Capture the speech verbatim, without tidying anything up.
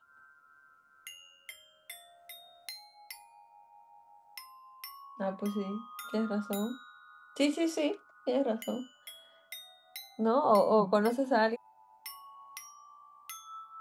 Ah, pues sí, tienes razón. Sí, sí, sí, tienes razón. ¿No? O, o conoces a alguien